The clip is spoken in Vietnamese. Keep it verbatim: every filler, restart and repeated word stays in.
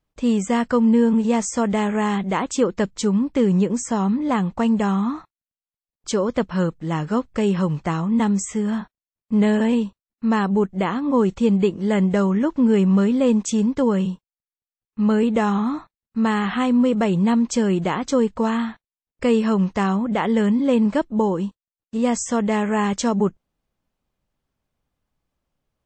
thì ra công nương Yasodhara đã triệu tập chúng từ những xóm làng quanh đó. Chỗ tập hợp là gốc cây hồng táo năm xưa, nơi mà Bụt đã ngồi thiền định lần đầu lúc người mới lên chín tuổi. Mới đó mà hai mươi bảy năm trời đã trôi qua, cây hồng táo đã lớn lên gấp bội. Yasodhara cho Bụt